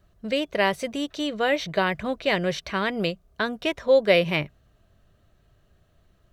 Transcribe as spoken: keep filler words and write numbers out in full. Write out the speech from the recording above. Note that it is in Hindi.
वे त्रासिदी की वर्षगांठों के अनुष्ठान में अंकित हो गए हैं।